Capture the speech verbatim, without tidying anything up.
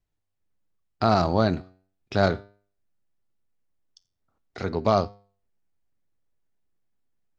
Ah, bueno, claro, recopado.